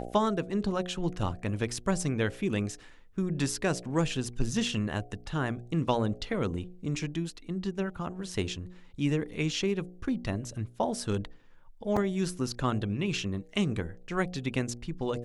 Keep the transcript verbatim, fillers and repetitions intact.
fond of intellectual talk and of expressing their feelings, who discussed Russia's position at the time, involuntarily introduced into their conversation either a shade of pretense and falsehood or useless condemnation and anger directed against people